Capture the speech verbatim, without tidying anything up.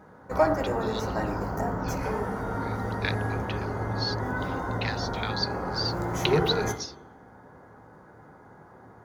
Quanto devo sulla libertà? At hotels, guest houses, campsites.